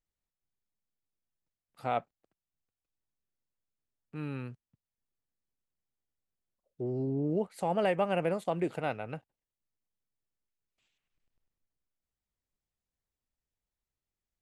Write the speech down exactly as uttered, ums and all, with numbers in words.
ครับอืมโอ้ซ้อมอะไรบ้างอะทำไมต้องซ้อมดึกขนาดนั้นนะ